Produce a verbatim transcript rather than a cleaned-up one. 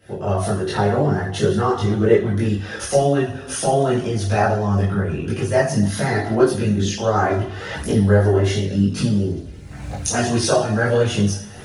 Uh, from the title, and I chose not to, but it would be Fallen, Fallen is Babylon the Great, because that's in fact what's being described in Revelation eighteen. As we saw in Revelations